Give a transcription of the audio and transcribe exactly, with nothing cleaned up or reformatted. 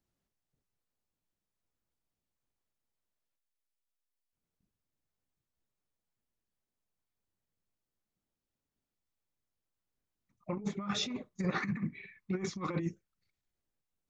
خروف محشي ده اسم غريب.